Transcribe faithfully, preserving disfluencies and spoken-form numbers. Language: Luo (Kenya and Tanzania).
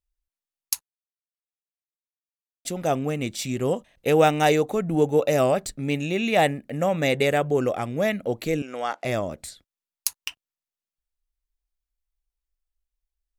Chung ang'wen e chiro. E wang'ayo koduogo e ot, min Lilian nomede rabolo ang'wen okelnwa e ot.